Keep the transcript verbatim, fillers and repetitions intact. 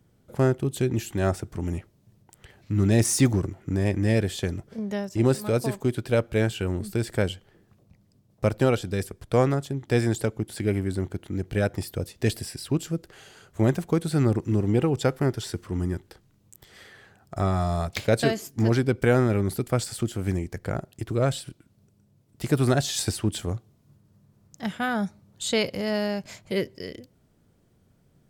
Очакването, че нищо няма да се промени. Но не е сигурно, не е, не е решено. Да, има ситуации, в които трябва да приемеш реалността и си каже, партньора ще действа по този начин, тези неща, които сега ги виждам като неприятни ситуации, те ще се случват. В момента, в който се нормира, очакванията ще се променят. А, така че Тоест... може да приема на реалността, това ще се случва винаги така. И тогава ще... ти като знаеш, че ще се случва. Аха. Ще, е, е, е,